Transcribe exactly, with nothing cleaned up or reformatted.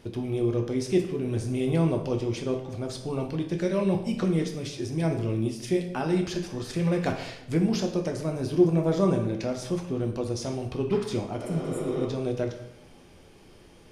bytu Unii Europejskiej, w którym zmieniono podział środków na wspólną politykę rolną i konieczność zmian w rolnictwie, ale i przetwórstwie mleka. Wymusza to tak zwane zrównoważone mleczarstwo, w którym poza samą produkcją aktywów wprowadzono także